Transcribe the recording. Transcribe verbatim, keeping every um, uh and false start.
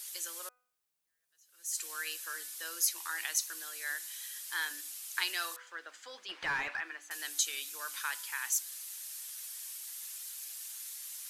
is a little of a story for those who aren't as familiar. Um, I know for the full deep dive, I'm going to send them to your podcast.